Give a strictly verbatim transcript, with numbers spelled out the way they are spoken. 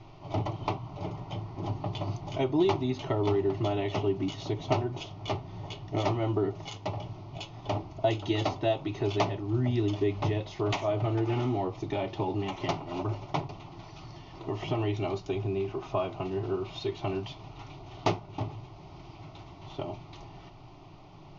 I believe these carburetors might actually be six hundreds. I don't remember if I guessed that because they had really big jets for a five hundred in them, or if the guy told me, I can't remember. But for some reason I was thinking these were five hundred or six hundreds. So